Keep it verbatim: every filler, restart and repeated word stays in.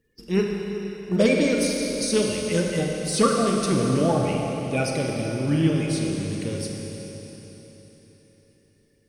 It, maybe it's silly. It, it, certainly to a normie, that's going to be really silly because